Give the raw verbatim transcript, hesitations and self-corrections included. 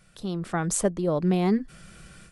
came from," said the old man.